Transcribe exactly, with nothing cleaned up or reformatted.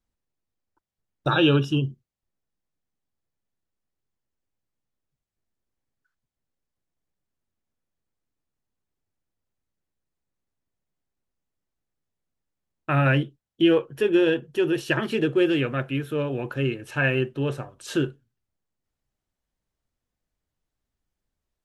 啥游戏？啊、有这个就是详细的规则有吗？比如说我可以猜多少次？